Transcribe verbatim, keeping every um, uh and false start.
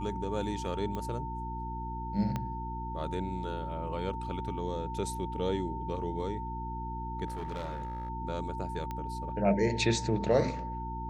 لك ده بقى لي شهرين مثلا. امم بعدين آه، غيرت خليته اللي هو تشست وتراي وظهر وباي كتف ودراع يعني. ده مرتاح فيه اكتر الصراحه. تلعب ايه؟ تشيست وتراي؟